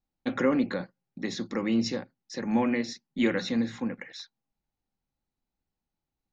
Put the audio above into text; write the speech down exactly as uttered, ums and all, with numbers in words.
Una crónica de su provincia, sermones y oraciones fúnebres.